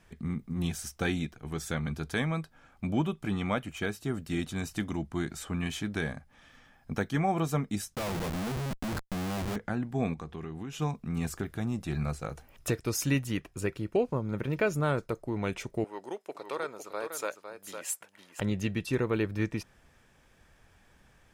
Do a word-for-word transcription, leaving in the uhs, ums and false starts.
не состоит в эс эм Entertainment, будут принимать участие в деятельности группы Sonyoshiде. Таким образом и стал возможен новый альбом, который вышел несколько недель назад. Те, кто следит за кей-попом, наверняка знают такую мальчуковую группу, которая называется Beast. Они дебютировали в две тысячи